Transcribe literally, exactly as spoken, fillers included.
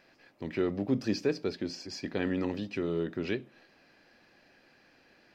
Donc euh, beaucoup de tristesse parce que c'est, c'est quand même une envie que, que j'ai.